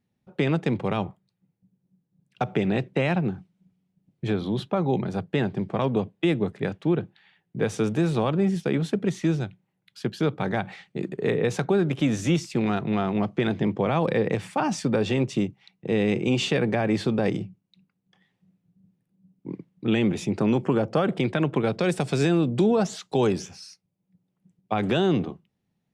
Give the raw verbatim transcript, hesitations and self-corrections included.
a pena temporal. A pena eterna, Jesus pagou, mas a pena temporal do apego à criatura, dessas desordens, isso aí você precisa, você precisa pagar. Essa coisa de que existe uma, uma, uma pena temporal, é, é fácil da gente é, enxergar isso daí. Lembre-se, então, no purgatório, quem está no purgatório está fazendo duas coisas. Pagando